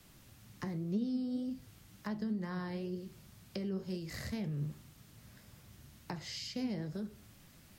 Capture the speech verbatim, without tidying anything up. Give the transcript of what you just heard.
אני אדוני אלוהיכם, אשר